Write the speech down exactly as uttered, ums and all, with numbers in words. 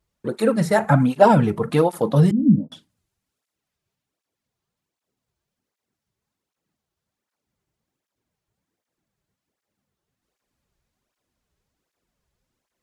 Pero quiero que sea amigable porque hago fotos de niños.